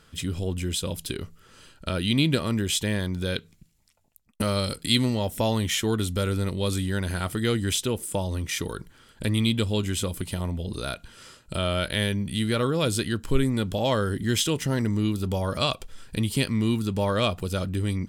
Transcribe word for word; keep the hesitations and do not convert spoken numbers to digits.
that you hold yourself to. Uh, you need to understand that uh, even while falling short is better than it was a year and a half ago, you're still falling short, and you need to hold yourself accountable to that. Uh, and you've got to realize that you're putting the bar, you're still trying to move the bar up, and you can't move the bar up without doing